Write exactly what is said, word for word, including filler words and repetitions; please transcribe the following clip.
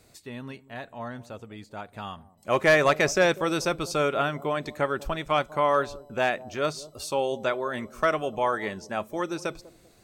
Stanley at r m sotheby's dot com. Okay, like I said, for this episode, I'm going to cover twenty-five cars that just sold that were incredible bargains. Now, for this episode,